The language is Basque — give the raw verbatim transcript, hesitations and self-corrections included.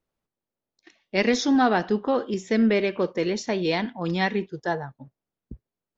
Erresuma Batuko izen bereko telesailean oinarrituta dago.